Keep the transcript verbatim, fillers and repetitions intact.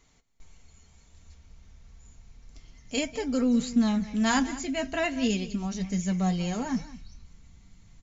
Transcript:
Это грустно, надо тебя проверить, может ты заболела?